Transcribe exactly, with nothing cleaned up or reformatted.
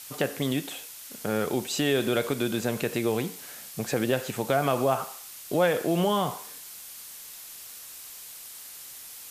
quatre minutes euh, au pied de la côte de deuxième catégorie. Donc ça veut dire qu'il faut quand même avoir ouais, au moins